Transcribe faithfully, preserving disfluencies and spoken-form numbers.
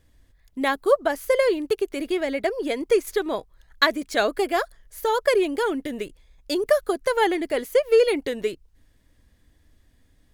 నాకు బస్సులో ఇంటికి తిరిగి వెళ్ళడం ఎంత ఇష్టమో. అది చౌకగా, సౌకర్యంగా ఉంటుంది, ఇంకా కొత్తవాళ్ళను కలిసే వీలుంటుంది.